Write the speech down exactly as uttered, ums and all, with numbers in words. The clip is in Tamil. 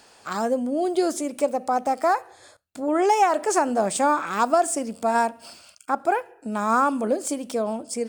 அது மூஞ்சு சிரிக்கிறத பார்த்தாக்கா பிள்ளையாருக்கு சந்தோஷம், அவர் சிரிப்பார், அப்புறம் நாம்பளும் சிரிக்கிறோம் சிரி